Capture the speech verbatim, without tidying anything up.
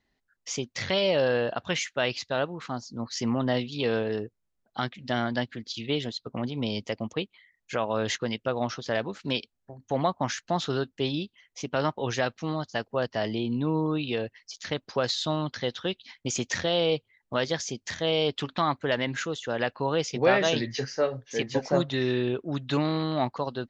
C'est très. Euh, Après, je suis pas expert à la bouffe, hein, donc c'est mon avis euh, incu- d'un d'un cultivé. Je ne sais pas comment on dit, mais t'as compris. Genre, euh, je connais pas grand-chose à la bouffe, mais pour, pour moi, quand je pense aux autres pays, c'est par exemple au Japon, t'as quoi? T'as les nouilles, euh, c'est très poisson, très truc, mais c'est très, on va dire, c'est très tout le temps un peu la même chose. Tu vois, la Corée, c'est Ouais, pareil. j'allais dire ça, j'allais C'est dire beaucoup ça. de udon, encore de